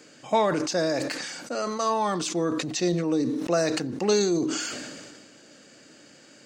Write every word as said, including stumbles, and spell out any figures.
heart attack. Uh, my arms were continually black and blue.